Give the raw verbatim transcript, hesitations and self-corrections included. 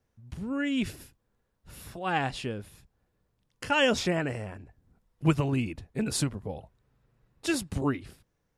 brief flash of Kyle Shanahan with a lead in the Super Bowl. Just brief.